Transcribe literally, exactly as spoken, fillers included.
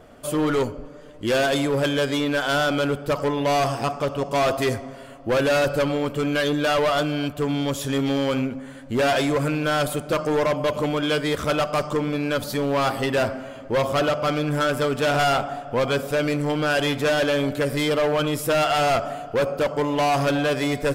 رسوله يا أيها الذين آمنوا اتقوا الله حق تقاته ولا تموتن إلا وأنتم مسلمون. يا أيها الناس اتقوا ربكم الذي خلقكم من نفس واحدة وخلق منها زوجها وبث منهما رجالا كثيرا ونساء واتقوا الله الذي